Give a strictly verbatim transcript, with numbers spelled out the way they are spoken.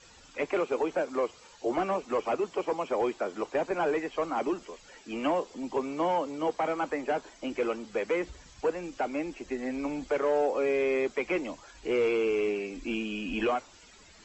Es que los egoístas, los humanos, los adultos somos egoístas. Los que hacen las leyes son adultos y no no no paran a pensar en que los bebés pueden también, si tienen un perro eh, pequeño eh, y, y lo hacen